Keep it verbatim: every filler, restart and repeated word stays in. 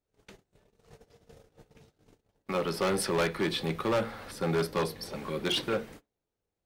Dobro, zovem se Lajković Nikola, sedamdeset osme sam godište.